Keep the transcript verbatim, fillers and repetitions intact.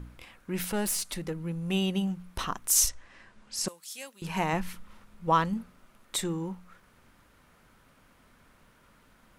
refers to the remaining parts. So here we have one, two,